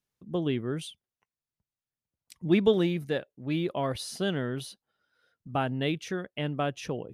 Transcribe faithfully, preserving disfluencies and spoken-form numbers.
believers, we believe that we are sinners by nature and by choice.